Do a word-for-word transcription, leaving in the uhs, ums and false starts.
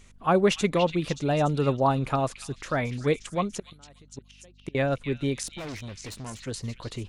I wish to God we could lay under the wine casks of train, which, once ignited, would shake the earth with the explosion of this monstrous iniquity.